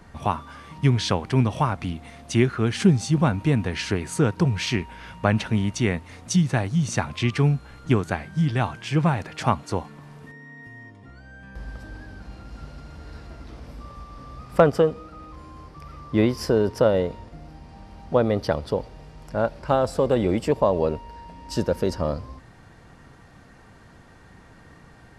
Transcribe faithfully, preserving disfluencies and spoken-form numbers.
画，用手中的画笔结合瞬息万变的水色动势，完成一件既在意想之中又在意料之外的创作。范曾有一次在外面讲座，啊，他说的有一句话我记得非常